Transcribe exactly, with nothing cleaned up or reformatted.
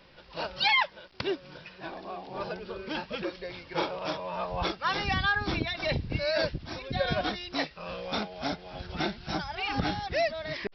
Mami, ya naruh ya dia.